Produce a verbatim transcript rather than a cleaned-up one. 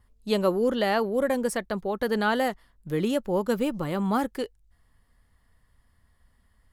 எங்க ஊர்ல ஊரடங்கு சட்டம் போட்டதுனால வெளிய போகவே பயமா இருக்கு.